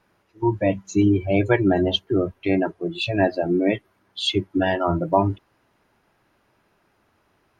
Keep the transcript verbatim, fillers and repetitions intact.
Through Betsy, Hayward managed to obtain a position as a midshipman on the "Bounty".